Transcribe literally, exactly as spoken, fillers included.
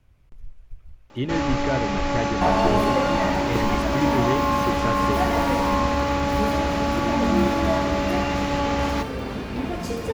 Tiene ubicada una calle mayor en el distrito de Sucate.